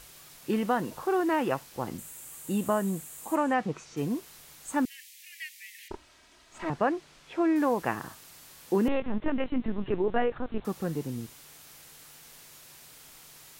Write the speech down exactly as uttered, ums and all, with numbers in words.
일 번 코로나 여권, 이 번 코로나 백신, 삼 번 사 번 욜로가. 오늘 당첨되신 두 분께 모바일 커피 쿠폰 드립니다.